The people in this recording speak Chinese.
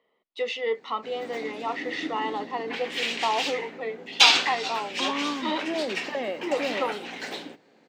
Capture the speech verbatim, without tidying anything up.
就是旁边的人要是摔了，他的那个冰刀会不会伤害到我？对对对。